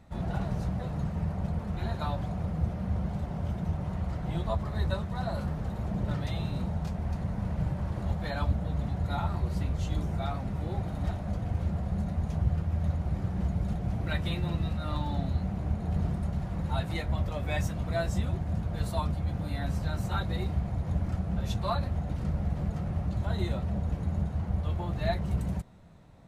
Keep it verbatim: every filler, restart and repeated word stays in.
Bem legal. E eu tô aproveitando para também operar um pouco do carro, sentir o carro um pouco, né? Para quem não, não havia controvérsia no Brasil, o pessoal que me conhece já sabe aí a história. Aí, ó, double deck